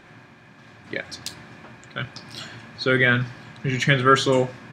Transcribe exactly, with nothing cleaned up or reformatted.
yet. Okay. So again, here's your transversal